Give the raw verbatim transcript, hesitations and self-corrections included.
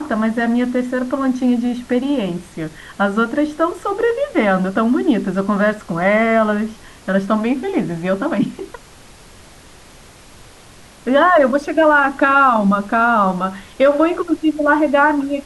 mas é a minha terceira plantinha de experiência. As outras estão sobrevivendo, estão bonitas. Eu converso com elas, elas estão bem felizes, e eu também. Ah, eu vou chegar lá, calma, calma. Eu vou inclusive lá regar a minha